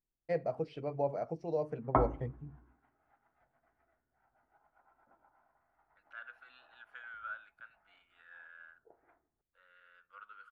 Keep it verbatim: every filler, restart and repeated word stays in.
باب، اخش باب واقف، اخش اوضه واقفل الباب ورايا. انت عارف ايه الفيلم بقى اللي كان بي آه، آه، برضه